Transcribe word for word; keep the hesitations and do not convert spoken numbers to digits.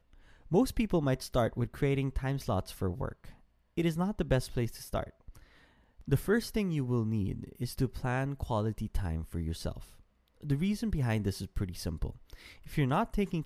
Most people might start with creating time slots for work. It is not the best place to start. The first thing you will need is to plan quality time for yourself. The reason behind this is pretty simple. If you're not taking